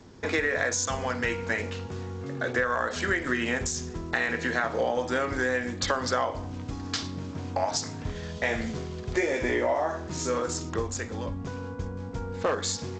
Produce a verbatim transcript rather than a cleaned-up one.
As someone may think, there are a few ingredients, and if you have all of them, then it turns out awesome. And there they are, so let's go take a look. First,